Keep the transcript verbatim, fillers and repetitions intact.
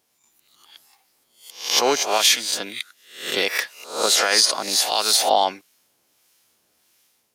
George Washington Beck was raised on his father's farm.